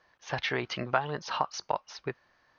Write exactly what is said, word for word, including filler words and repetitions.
saturating violence hotspots with